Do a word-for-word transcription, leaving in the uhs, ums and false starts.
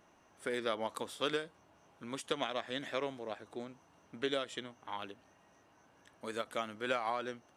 فإذا ماكو صلة المجتمع راح ينحرم وراح يكون بلا شنو عالم، وإذا كان بلا عالم